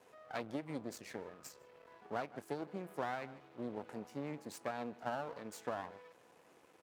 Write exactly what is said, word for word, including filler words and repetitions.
I give you this assurance. Like the Philippine flag, we will continue to stand tall and strong.